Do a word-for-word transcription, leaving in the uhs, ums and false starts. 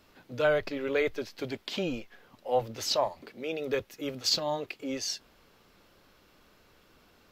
directly related to the key of the song, meaning that if the song is